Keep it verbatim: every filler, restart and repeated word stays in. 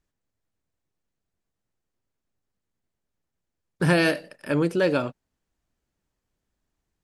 É, é muito legal.